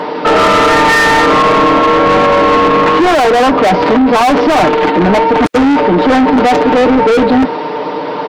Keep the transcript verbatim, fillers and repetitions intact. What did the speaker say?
Here are questions all sorts from the Mexican police, insurance investigators, agents,